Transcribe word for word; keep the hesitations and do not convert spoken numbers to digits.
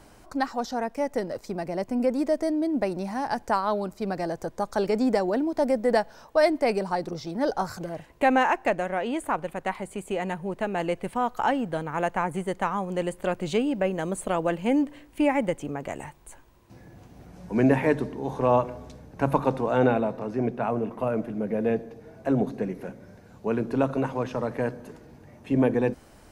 نحو شراكات في مجالات جديدة، من بينها التعاون في مجالات الطاقة الجديدة والمتجددة وإنتاج الهيدروجين الأخضر. كما أكد الرئيس عبد الفتاح السيسي أنه تم الاتفاق أيضا على تعزيز التعاون الاستراتيجي بين مصر والهند في عدة مجالات. ومن ناحية أخرى اتفقت رؤانا على تعظيم التعاون القائم في المجالات المختلفة والانطلاق نحو شراكات في مجالات